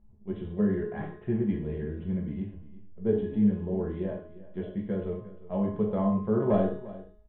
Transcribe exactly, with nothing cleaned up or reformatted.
which is where your activity layer is going to be. I bet you it's even lower yet, just because of how we put down fertilizer.